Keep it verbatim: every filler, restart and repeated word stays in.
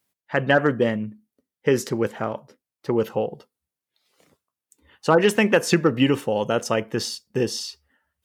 had never been his to withheld, to withhold. So I just think that's super beautiful. That's like this, this